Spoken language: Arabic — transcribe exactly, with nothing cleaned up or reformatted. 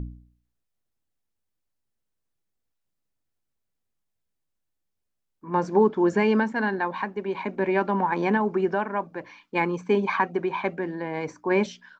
مظبوط. وزي مثلا لو حد بيحب رياضة معينة وبيدرب، يعني سي حد بيحب السكواش